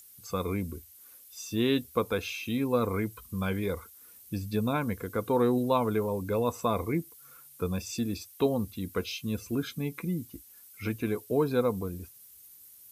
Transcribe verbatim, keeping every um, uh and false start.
рыбы. Сеть потащила рыб наверх. Из динамика, который улавливал голоса рыб, доносились тонкие, почти неслышные крики. Жители озера были